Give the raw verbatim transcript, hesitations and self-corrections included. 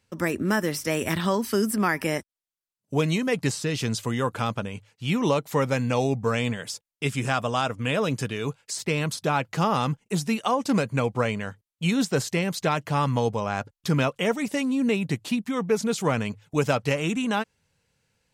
Celebrate Mother's Day at Whole Foods Market. When you make decisions for your company, you look for the no-brainers. If you have a lot of mailing to do, Stamps dot com is the ultimate no-brainer. Use the Stamps dot com mobile app to mail everything you need to keep your business running with up to eighty-nine...